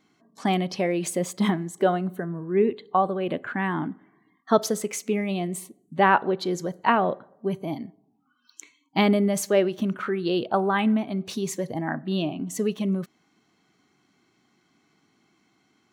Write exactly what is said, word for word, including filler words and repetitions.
planetary systems, going from root all the way to crown, helps us experience that which is without within. And in this way, we can create alignment and peace within our being, so we can move